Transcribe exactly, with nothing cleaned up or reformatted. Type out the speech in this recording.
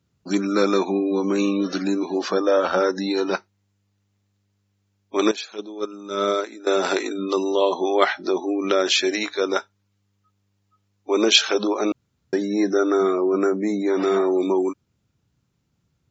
مضل له ومن يضلله فلا هادي له ونشهد أن لا إله إلا الله وحده لا شريك له ونشهد أن سيدنا ونبينا ومولانا